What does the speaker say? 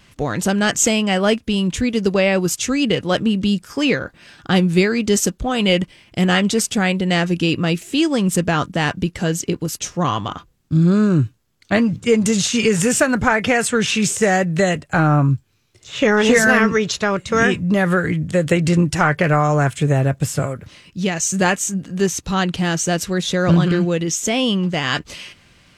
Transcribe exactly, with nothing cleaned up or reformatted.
borns. I'm not saying I like being treated the way I was treated. Let me be clear. I'm very disappointed, and I'm just trying to navigate my feelings about that because it was trauma. Mm. And, and did she? Is this on the podcast where she said that um, Sharon, Sharon has not reached out to her? Never, that they didn't talk at all after that episode. Yes, that's this podcast. That's where Cheryl mm-hmm. Underwood is saying that.